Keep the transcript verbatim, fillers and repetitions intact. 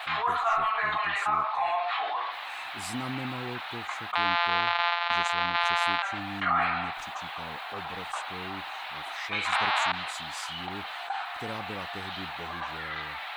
Znamenalo to však jen to, že svému přesvědčení méně přičítal obrovskou a vše zdrcující sílu, která byla tehdy bohužel